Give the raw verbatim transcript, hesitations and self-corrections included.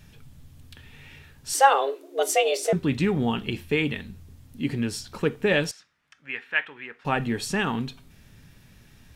So, let's say you simply do want a fade in. You can just click this, the effect will be applied to your sound,